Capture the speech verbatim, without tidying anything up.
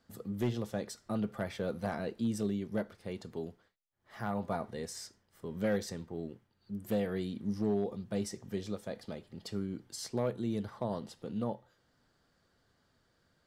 visual effects under pressure that are easily replicatable. How about this for very simple, very raw and basic visual effects making to slightly enhance but not